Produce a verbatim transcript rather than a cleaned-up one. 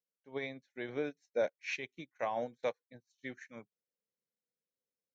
Twain reveals the shaky grounds of institutional power.